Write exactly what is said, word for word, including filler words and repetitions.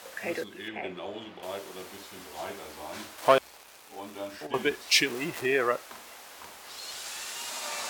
Okay, das muss eben genauso breit oder ein bisschen breiter sein. Hi. Und dann a bit chilly here at